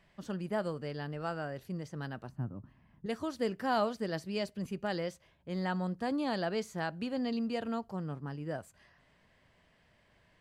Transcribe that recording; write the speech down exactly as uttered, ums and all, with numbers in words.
Hemos olvidado de la nevada del fin de semana pasado. Lejos del caos de las vías principales, en la montaña alavesa viven el invierno con normalidad.